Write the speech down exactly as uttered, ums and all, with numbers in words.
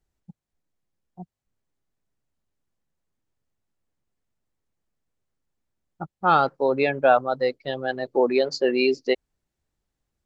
हाँ, Korean drama देखे हैं मैंने, कोरियन सीरीज।